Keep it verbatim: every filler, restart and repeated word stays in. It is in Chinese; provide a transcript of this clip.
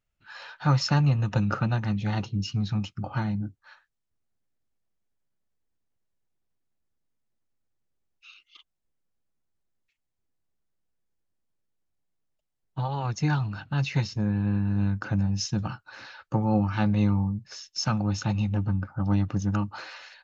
还有三年的本科，那感觉还挺轻松，挺快的。哦，这样啊，那确实可能是吧。不过我还没有上过三年的本科，我也不知道。